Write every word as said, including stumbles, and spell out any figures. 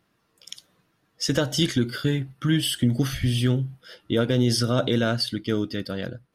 Cet article crée plus qu'une confusion et organisera, hélas, le chaos territorial.